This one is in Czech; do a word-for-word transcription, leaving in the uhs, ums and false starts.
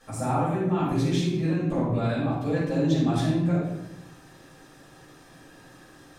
A zároveň má vyřešit jeden problém, a to je ten, že Mařenka